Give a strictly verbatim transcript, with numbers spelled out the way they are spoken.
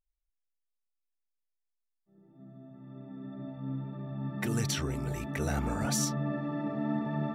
Glitteringly glamorous.